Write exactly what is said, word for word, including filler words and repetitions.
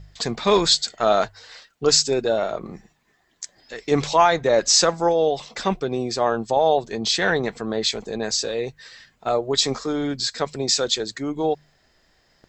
Washington Post uh, listed um, implied that several companies are involved in sharing information with the N S A, uh, which includes companies such as Google,